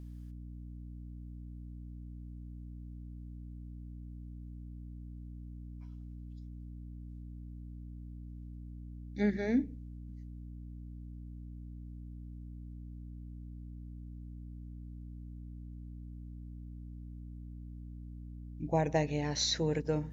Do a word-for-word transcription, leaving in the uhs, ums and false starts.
Mhm. Guarda che è assurdo.